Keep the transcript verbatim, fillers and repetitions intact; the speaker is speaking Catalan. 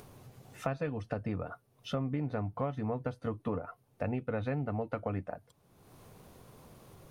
Fase gustativa: són vins amb cos i molta estructura, taní present de molta qualitat.